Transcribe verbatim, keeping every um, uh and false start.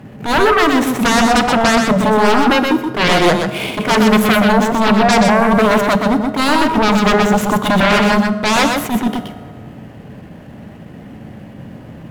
Pelo magistrado na comarca de Leão da Vitória. E caso você não tenha alguma dúvida a respeito do tema que nós vamos discutir hoje, participe